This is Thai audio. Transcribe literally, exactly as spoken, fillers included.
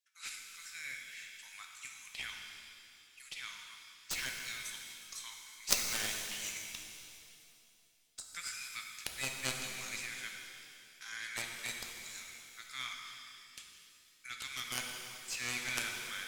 ก็คือผมอะอยู่แถวอยู่แถวชานเมืองของของเชียงรายทีนึงก็คือแบบในในตัวเมืองใช่ไหมครับอ่าในในตัวเมืองแล้วก็แล้วก็มาบ้านใช้เวลาประมาณ